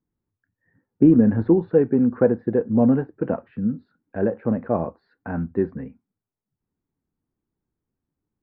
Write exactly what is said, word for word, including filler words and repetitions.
Beeman has also been credited at Monolith Productions, Electronic Arts, and Disney.